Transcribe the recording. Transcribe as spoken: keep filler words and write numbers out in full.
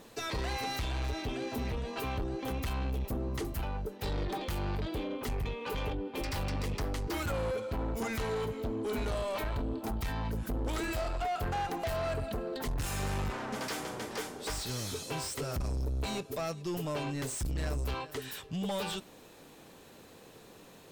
Подумал не смело, может